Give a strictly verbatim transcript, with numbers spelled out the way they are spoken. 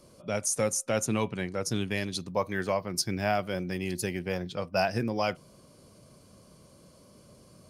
That's that's that's an opening. That's an advantage that the Buccaneers offense can have, and they need to take advantage of that. Hitting the live.